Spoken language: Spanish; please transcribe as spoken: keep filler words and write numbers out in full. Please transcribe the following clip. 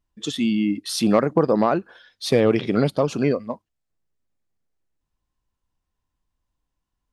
De hecho, si, si no recuerdo mal, se originó en Estados Unidos, ¿no?